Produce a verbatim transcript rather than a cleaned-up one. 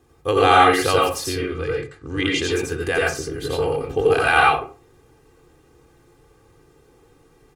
allow yourself to like reach into the depths of your soul and pull that out.